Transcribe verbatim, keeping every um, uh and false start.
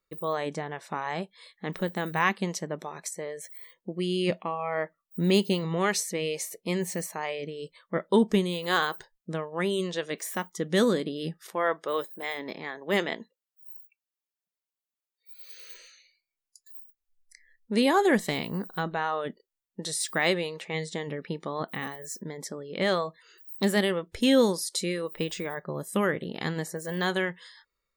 people identify and put them back into the boxes, we are making more space in society. We're opening up the range of acceptability for both men and women. The other thing about describing transgender people as mentally ill is that it appeals to patriarchal authority. And this is another